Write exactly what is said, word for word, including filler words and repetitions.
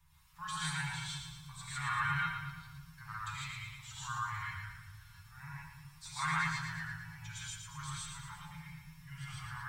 First thing is, let's get our head and our teeth squared away. Right? It's light here, and just twist the middle, use as a